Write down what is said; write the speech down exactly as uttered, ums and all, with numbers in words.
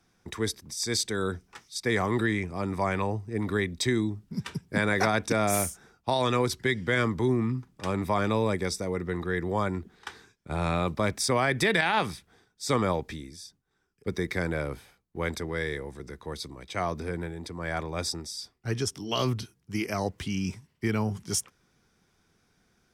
Twisted Sister, Stay Hungry on vinyl in grade two. And I got uh, Hall and Oates, Big Bam Boom on vinyl. I guess that would have been grade one. Uh, but so I did have some L Ps, but they kind of went away over the course of my childhood and into my adolescence. I just loved the L P, you know, just